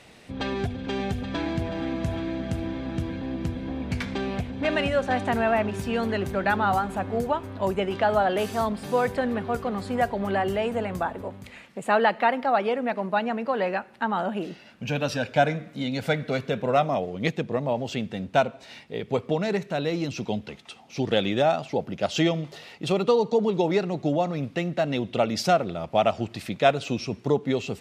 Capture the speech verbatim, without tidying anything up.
Bienvenidos a esta nueva emisión del programa Avanza Cuba, hoy dedicado a la ley Helms-Burton, mejor conocida como la ley del embargo. Les habla Karen Caballero y me acompaña mi colega Amado Gil. Muchas gracias, Karen. Y en efecto, este programa o en este programa vamos a intentar eh, pues poner esta ley en su contexto, su realidad, su aplicación y sobre todo cómo el gobierno cubano intenta neutralizarla para justificar sus propios